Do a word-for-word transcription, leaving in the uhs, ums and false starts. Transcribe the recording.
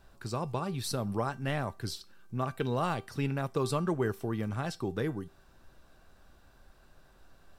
because I'll buy you some right now, because I'm not going to lie, cleaning out those underwear for you in high school, they were